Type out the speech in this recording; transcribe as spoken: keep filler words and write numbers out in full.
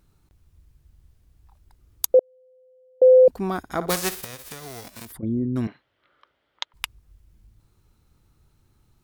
Kuma abɔdze fɛɛfɛw wɔ mfonyin no mu.